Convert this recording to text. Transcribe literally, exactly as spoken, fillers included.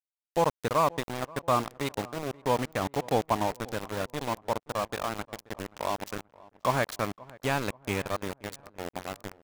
Sporttiraatiin jatketaan viikon kuluttua, mikä on kokoonpano kyselty, ja silloin Sporttiraati aina keskiviikko aamuisin kahdeksan jälkeen radiokeskustelulla